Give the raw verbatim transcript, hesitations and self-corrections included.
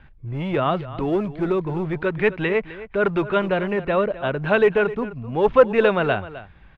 मी आज दोन किलो गहू विकत घेतले तर दुकानदाराने त्यावर अर्धा लिटर तूप मोफत दिलं मला।